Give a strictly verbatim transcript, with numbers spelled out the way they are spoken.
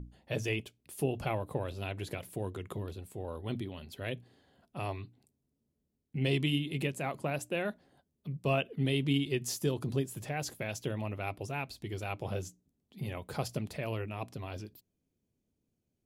has eight full power cores, and I've just got four good cores and four wimpy ones, right? Um, maybe it gets outclassed there, but maybe it still completes the task faster in one of Apple's apps because Apple has, you know, custom tailored and optimized it